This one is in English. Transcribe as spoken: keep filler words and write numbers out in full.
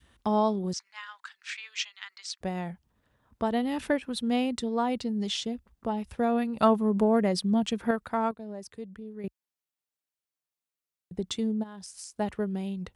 All was now confusion and despair, but an effort was made to lighten the ship by throwing overboard as much of her cargo as could be reached. The two masts that remained